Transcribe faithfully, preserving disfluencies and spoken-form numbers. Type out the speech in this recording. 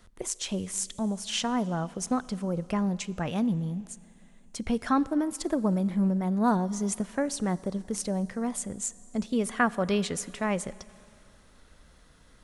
This chaste, almost shy love was not devoid of gallantry by any means. To pay compliments to the woman whom a man loves is the first method of bestowing caresses, and he is half audacious who tries it.